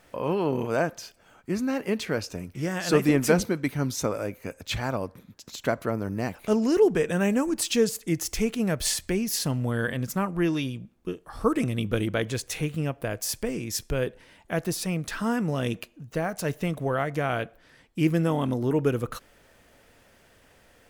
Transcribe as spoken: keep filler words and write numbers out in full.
Oh, that's isn't that interesting? Yeah. So the investment becomes like a chattel strapped around their neck. A little bit. And I know it's just, it's taking up space somewhere and it's not really hurting anybody by just taking up that space. But at the same time, like that's, I think where I got, even though I'm a little bit of a,